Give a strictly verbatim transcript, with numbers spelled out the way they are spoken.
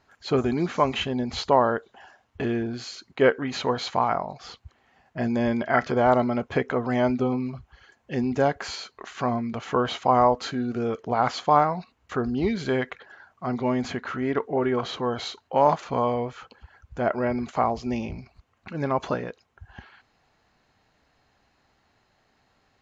So the new function in start is get resource files. And then after that, I'm going to pick a random index from the first file to the last file. For music, I'm going to create an audio source off of that random file's name, and then I'll play it.